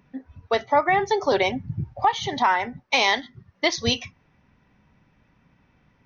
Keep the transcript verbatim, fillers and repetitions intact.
with programs including Question Time and This Week.